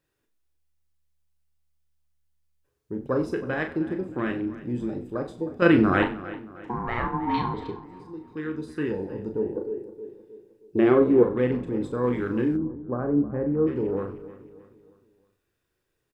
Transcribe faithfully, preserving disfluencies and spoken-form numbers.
Replace it back into the frame using a flexible putty knife to easily clear the seal of the door. Now you are ready to install your new sliding patio door